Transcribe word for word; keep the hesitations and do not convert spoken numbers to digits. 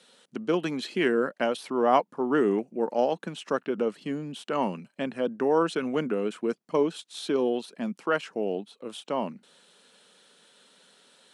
The buildings here, as throughout Peru, were all constructed of hewn stone, and had doors and windows with posts, sills, and thresholds of stone.